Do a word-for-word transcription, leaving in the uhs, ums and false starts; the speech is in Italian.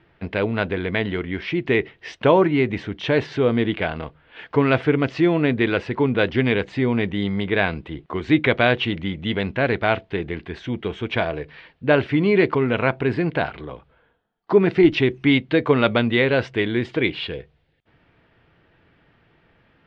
una delle meglio riuscite storie di successo americano, con l'affermazione della seconda generazione di immigranti, così capaci di diventare parte del tessuto sociale, dal finire col rappresentarlo, come fece Pitt con la bandiera a stelle e strisce.